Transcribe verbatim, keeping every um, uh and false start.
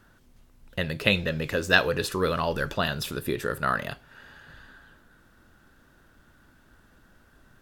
in the kingdom, because that would just ruin all their plans for the future of Narnia.